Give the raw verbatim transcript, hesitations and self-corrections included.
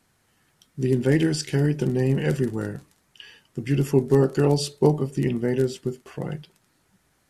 The invaders carried the name everywhere; the beautiful Burke girls spoke of the invaders with pride.